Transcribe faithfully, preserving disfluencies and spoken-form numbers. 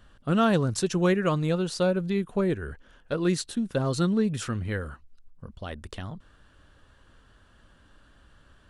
an island situated on the other side of the equator, at least two thousand leagues from here," replied the Count.